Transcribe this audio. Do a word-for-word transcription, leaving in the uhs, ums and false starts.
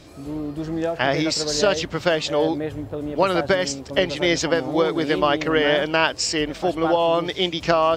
Uh, he's such a professional, one of the best engineers I've ever worked with in my career, and that's in Formula One, IndyCar,